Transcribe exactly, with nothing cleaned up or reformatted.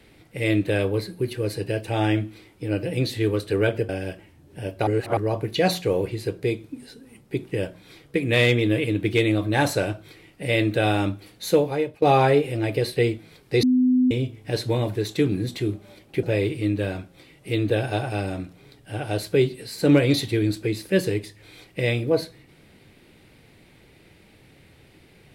and uh, was which was at that time, you know, the institute was directed by uh, Doctor Robert Jastrow. He's a big, big, uh, big name in the in the beginning of NASA, and um, so I applied, and I guess they they me as one of the students to to play in the in the uh, um, uh, space summer institute in space physics, and it was.